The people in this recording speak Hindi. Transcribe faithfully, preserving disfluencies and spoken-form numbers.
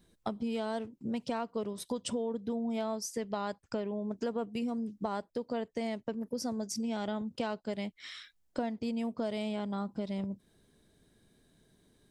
अभी यार मैं क्या करूँ, उसको छोड़ दूं या उससे बात करूं? मतलब अभी हम बात तो करते हैं पर मेरे को समझ नहीं आ रहा हम क्या करें, कंटिन्यू करें या ना करें।